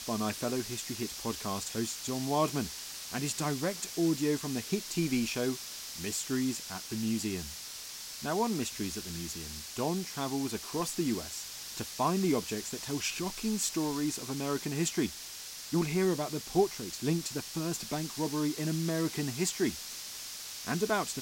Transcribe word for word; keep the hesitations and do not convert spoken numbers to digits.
by my fellow History Hit podcast host John Wildman, and is direct audio from the hit T V show Mysteries at the Museum. Now on Mysteries at the Museum, Don travels across the U S to find the objects that tell shocking stories of American history. You'll hear about the portrait linked to the first bank robbery in American history, and about the